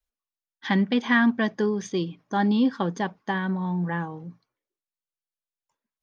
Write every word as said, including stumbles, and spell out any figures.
หันไปทางประตูสิ ตอนนี้เขาจับตามองเรา